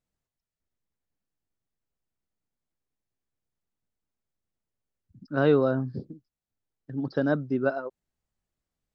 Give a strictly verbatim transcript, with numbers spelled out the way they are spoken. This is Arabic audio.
ايوه، المتنبي بقى.